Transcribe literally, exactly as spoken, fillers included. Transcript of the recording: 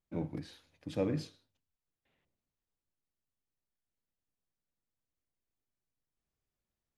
No, pues, ¿tú sabes?